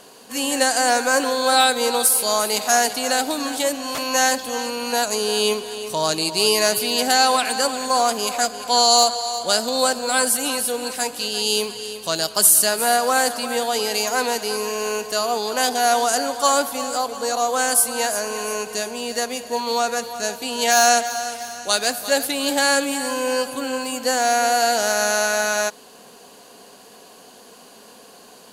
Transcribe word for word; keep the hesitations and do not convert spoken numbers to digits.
الذين آمنوا وعملوا الصالحات لهم جنات النعيم خالدين فيها وعد الله حقا وهو العزيز الحكيم خلق السماوات بغير عمد ترونها وألقى في الأرض رواسي أن تميد بكم وبث فيها وبث فيها من كل دابة